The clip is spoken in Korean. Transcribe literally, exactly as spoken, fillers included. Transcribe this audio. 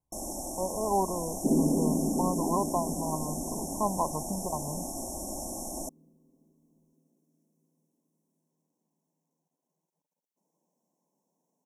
에고를 이렇게 보면서 울었다는 사람은 또 처음 봐서 신기하네.